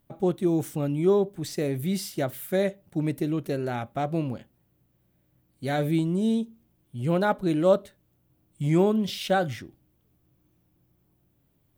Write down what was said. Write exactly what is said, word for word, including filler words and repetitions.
apporter offrande yo pour service y a fait pour mettre l'hôtel là pas pour moi. Y a vini yon après l'autre, yon chaque jour.